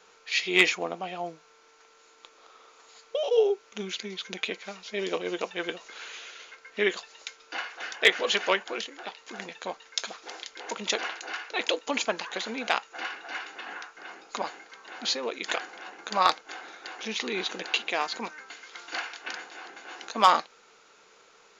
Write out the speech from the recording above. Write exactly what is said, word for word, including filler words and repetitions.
She is one of my own. Oh, Blue Sleeve's gonna kick ass. Here we go, here we go, here we go. Here we go. Hey, what's it, boy? What is it? Ah, fucking yeah, come on, come on. Fucking check. Hey, don't punch my knackers, I need that. Come on, let's see what you got. Come on. Blue Sleeve's gonna kick ass, come on. Come on.